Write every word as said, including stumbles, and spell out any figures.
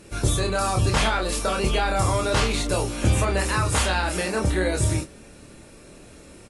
Sent her off to college, thought he got her on a leash though. From the outside, man, them girls be